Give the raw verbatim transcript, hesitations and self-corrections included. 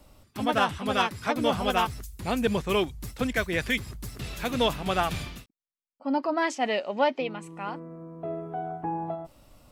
浜田浜田家具の浜田、何でも揃う、とにかく安い家具の浜田。このコマーシャル覚えていますか？